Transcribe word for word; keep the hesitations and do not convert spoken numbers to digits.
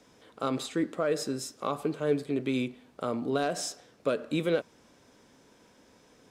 Um, street price is oftentimes going to be um, less, but even